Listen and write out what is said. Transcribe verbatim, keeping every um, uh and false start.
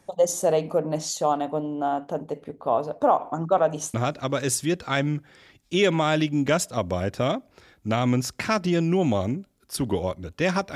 ad essere in connessione con eh, tante più cose, però ancora distante. Hat, aber es wird einem ehemaligen Gastarbeiter namens Kadir Nurman zugeordnet. Der hat